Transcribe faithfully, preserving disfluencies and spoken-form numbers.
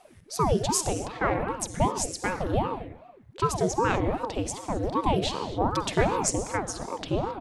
So he just stayed hard its priests round him, just as matter of tasteful litigation determines in Constantine.